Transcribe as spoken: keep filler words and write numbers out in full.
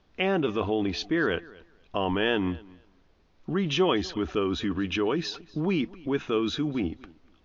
and of the Holy Spirit. Amen. Rejoice with those who rejoice, weep with those who weep.